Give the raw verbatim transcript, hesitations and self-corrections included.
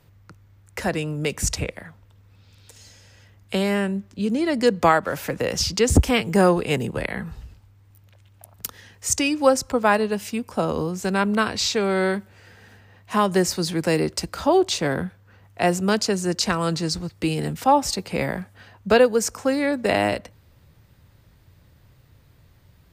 cutting mixed hair. And you need a good barber for this. You just can't go anywhere. Steve was provided a few clothes, and I'm not sure how this was related to culture as much as the challenges with being in foster care, but it was clear that